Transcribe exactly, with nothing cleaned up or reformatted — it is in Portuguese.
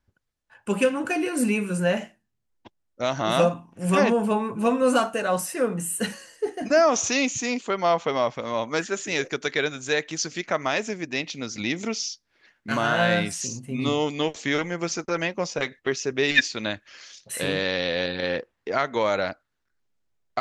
Porque eu nunca li os livros, né? Aham. Vam- É, Vamos, vamos, vamos nos alterar aos filmes. não, sim, sim, foi mal, foi mal, foi mal. Mas assim, o que eu tô querendo dizer é que isso fica mais evidente nos livros, Ah, sim, mas entendi. no, no filme você também consegue perceber isso, né? Sim. É, agora,